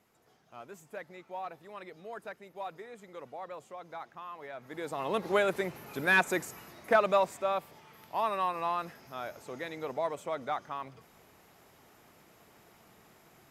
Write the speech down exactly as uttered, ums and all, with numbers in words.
Uh, this is Technique WOD. If you want to get more Technique WOD videos, you can go to barbell shrug dot com. We have videos on Olympic weightlifting, gymnastics, kettlebell stuff, on and on and on. Uh, so again, you can go to barbell shrug dot com.